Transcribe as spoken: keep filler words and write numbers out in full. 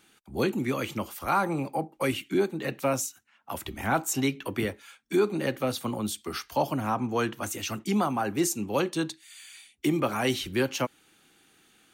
wollten wir euch noch fragen, ob euch irgendetwas auf dem Herz liegt, ob ihr irgendetwas von uns besprochen haben wollt, was ihr schon immer mal wissen wolltet im Bereich Wirtschaft.